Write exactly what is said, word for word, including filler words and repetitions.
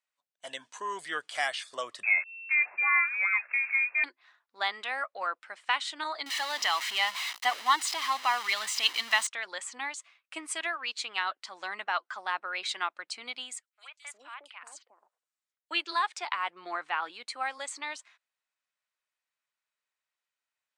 and improve your cash flow today. Lender or professional in Philadelphia that wants to help our real estate investor listeners, consider reaching out to learn about collaboration opportunities with this podcast. We'd love to add more value to our listeners